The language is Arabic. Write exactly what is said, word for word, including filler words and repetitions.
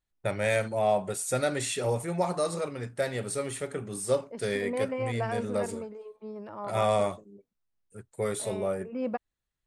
تمام. اه بس انا مش، هو فيهم واحدة اصغر من التانية بس انا مش فاكر بالظبط آه، الشمال كانت هي اللي مين اللي أصغر من اصغر. اليمين، اه أعتقد. اه كويس آه والله. ليه بقى؟